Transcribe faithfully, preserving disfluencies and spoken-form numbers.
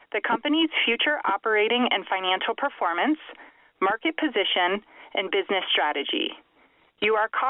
the company's future operating and financial performance, market position, and business strategy. You are cautioned